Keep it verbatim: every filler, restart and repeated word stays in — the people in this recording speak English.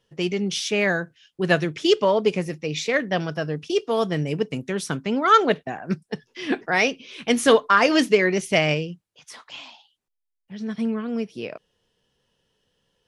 They didn't share with other people because if they shared them with other people, then they would think there's something wrong with them. Right. And so I was there to say, it's okay. There's nothing wrong with you.